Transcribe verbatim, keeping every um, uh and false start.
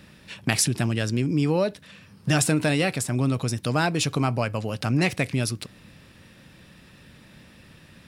megszültem, hogy az mi, mi volt, de aztán utána elkezdtem gondolkozni tovább, és akkor már bajba voltam. Nektek mi az utolsó?